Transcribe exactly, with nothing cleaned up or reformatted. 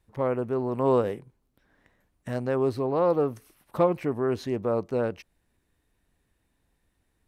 part of Illinois. And there was a lot of controversy about that.